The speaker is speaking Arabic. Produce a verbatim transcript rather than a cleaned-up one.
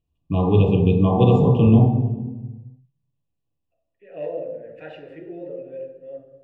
موجودة في البيت، موجودة في أوضة النوم. اه، ما ينفعش يبقى في اوضه من غير اه